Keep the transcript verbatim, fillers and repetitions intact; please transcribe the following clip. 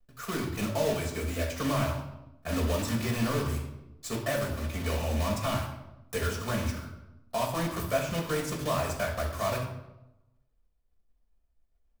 The crew can always go the extra mile, and the ones who get in early, so everyone can go home on time. There's Grainger, offering professional-grade supplies backed by product